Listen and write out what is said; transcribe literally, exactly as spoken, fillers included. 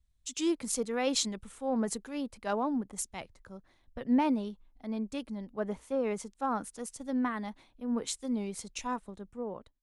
Due consideration, the performers agreed to go on with the spectacle, but many and indignant were the theories advanced as to the manner in which the news had travelled abroad.